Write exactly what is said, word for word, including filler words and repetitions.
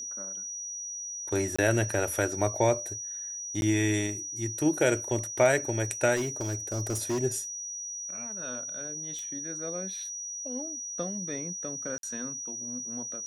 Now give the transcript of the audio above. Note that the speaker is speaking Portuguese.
cara. Pois é, né, cara? Faz uma cota. E, e tu, cara, quanto pai, como é que tá aí? Como é que estão tuas filhas? Cara, as minhas filhas, elas estão tão bem, estão crescendo. Tô, um- uma tá